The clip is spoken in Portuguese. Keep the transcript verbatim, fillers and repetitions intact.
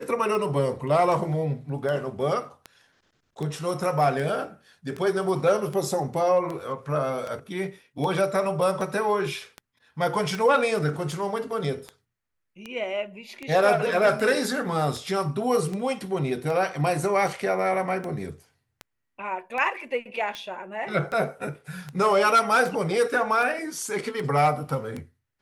Ele trabalhou no banco. Lá ela arrumou um lugar no banco, continuou trabalhando. Depois nós mudamos para São Paulo, para aqui. Hoje já está no banco até hoje. Mas continua linda, continua muito bonita. E é, bicho, que Era, história era bonita. três irmãs, tinha duas muito bonitas, ela- mas eu acho que ela era mais bonita. Ah, claro que tem que achar, né? Não, era a mais bonita e a mais equilibrada também.